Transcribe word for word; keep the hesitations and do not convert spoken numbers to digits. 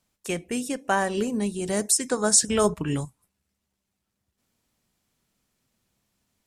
και πήγε πάλι να γυρέψει το Βασιλόπουλο.